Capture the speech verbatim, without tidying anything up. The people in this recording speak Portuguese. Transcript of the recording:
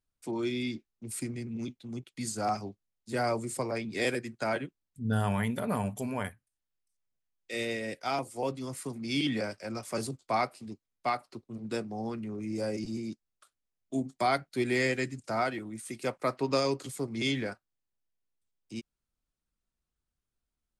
Foi um filme muito, muito bizarro. Já ouvi falar em Hereditário? Não, ainda não. Como é? É, a avó de uma família, ela faz um pacto, pacto com um demônio e aí o pacto ele é hereditário e fica para toda a outra família.